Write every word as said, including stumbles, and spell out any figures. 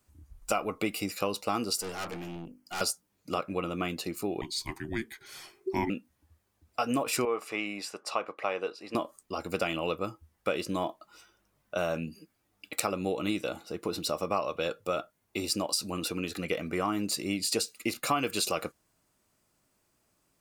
that would be Keith Cole's plan, just to have him as like one of the main two forwards every week. Um, I'm not sure if he's the type of player that's he's not like a Verdane Oliver, but he's not um, a Callum Morton either. So he puts himself about a bit, but he's not someone someone who's going to get him behind. He's just he's kind of just like a